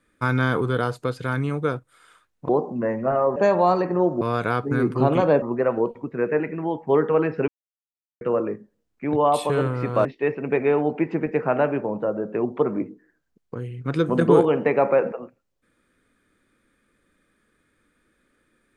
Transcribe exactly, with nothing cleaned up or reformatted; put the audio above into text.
खाना उधर आसपास रहा नहीं होगा। बहुत महंगा होता है वहाँ, लेकिन वो और आपने बहुत- भूख। खाना रहता वगैरह बहुत कुछ रहता है, लेकिन वो फोर्ट वाले सर्विस वाले, कि वो आप अच्छा। अगर किसी पास स्टेशन पे गए वो पीछे पीछे खाना भी पहुंचा देते हैं ऊपर भी। वही मतलब वो देखो। दो घंटे का पैदल।